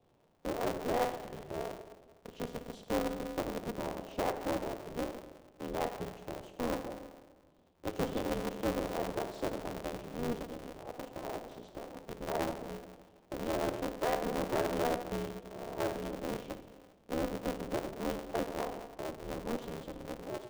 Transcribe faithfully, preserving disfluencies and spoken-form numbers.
There are drafts involved, which is a disclosure from the Kabbalah chapter about the gift being actually transferable. Interestingly, we still don't have about seven hundred engineers in the apostolic system of the hierarchy, and yet I took back when I got out of the observation, we were beginning to get a great pipeline of universities in the Midwest